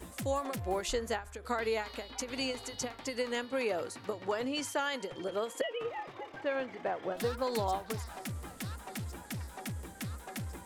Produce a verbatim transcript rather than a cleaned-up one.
Form abortions after cardiac activity is detected in embryos, but when he signed it, Little said he had concerns about whether the law was